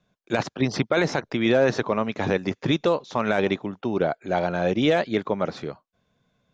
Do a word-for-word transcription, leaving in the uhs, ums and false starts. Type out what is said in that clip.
Las principales actividades económicas del distrito son la agricultura, la ganadería y el comercio.